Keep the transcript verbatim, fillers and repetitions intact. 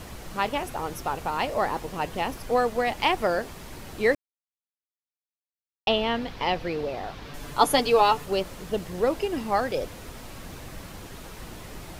podcast on Spotify or Apple Podcasts or wherever you're. Am everywhere. I'll send you off with The Brokenhearted.